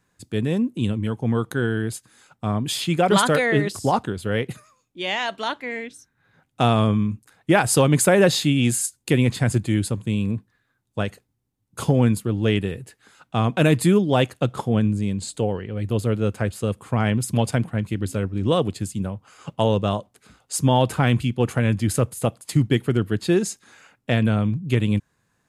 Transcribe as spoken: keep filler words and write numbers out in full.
been in, you know, Miracle Workers. Um, she got her start in Blockers, right? Yeah, Blockers. Um, yeah, so I'm excited that she's getting a chance to do something like Coen's related. Um, and I do like a Coensian story. Like those are the types of crime, small time crime capers that I really love, which is, you know, all about small time people trying to do stuff, stuff too big for their britches and um, getting in